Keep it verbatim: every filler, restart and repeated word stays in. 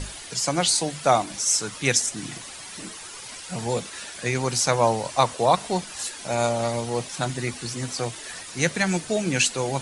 персонаж Султан с перстнями. Вот. Его рисовал Аку-Аку, вот, Андрей Кузнецов. Я прямо помню, что он